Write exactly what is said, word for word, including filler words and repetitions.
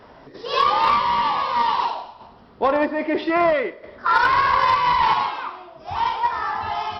Sheep! What do we think of sheep?